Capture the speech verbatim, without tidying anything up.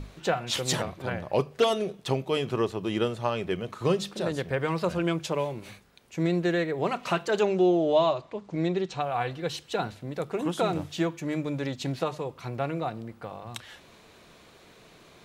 쉽지 않을 쉽지 겁니다. 네. 어떤 정권이 들어서도 이런 상황이 되면 그건 쉽지 않습니다. 이제 배 변호사 네. 설명처럼 주민들에게 워낙 가짜 정보와 또 국민들이 잘 알기가 쉽지 않습니다. 그러니까 그렇습니다. 지역 주민분들이 짐 싸서 간다는 거 아닙니까?